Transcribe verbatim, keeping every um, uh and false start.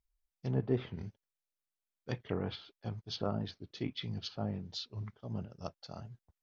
In addition, Beckerus emphasized the teaching of science, uncommon at that time.